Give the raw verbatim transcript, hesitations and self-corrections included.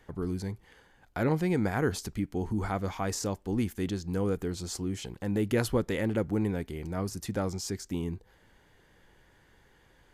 We're losing. I don't think it matters to people who have a high self-belief. They just know that there's a solution. And they guess what? They ended up winning that game. That was the two thousand sixteen